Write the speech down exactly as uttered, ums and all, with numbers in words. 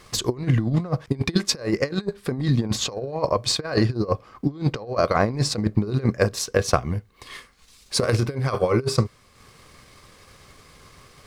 onde luner, en deltager i alle familiens sorger og besværligheder, uden dog at regnes som et medlem af, af samme. Så altså den her rolle, som